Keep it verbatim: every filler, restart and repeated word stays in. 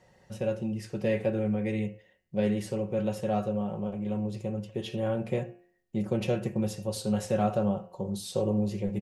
serata in discoteca dove magari vai lì solo per la serata, ma magari la musica non ti piace neanche. Il concerto è come se fosse una serata, ma con solo musica che